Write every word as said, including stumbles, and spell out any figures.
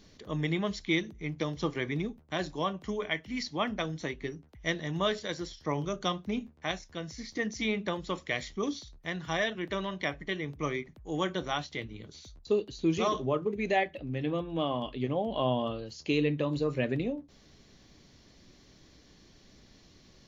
a minimum scale in terms of revenue, has gone through at least one down cycle and emerged as a stronger company, has consistency in terms of cash flows and higher return on capital employed over the last ten years. So Sujit, now, what would be that minimum, uh, you know, uh, scale in terms of revenue?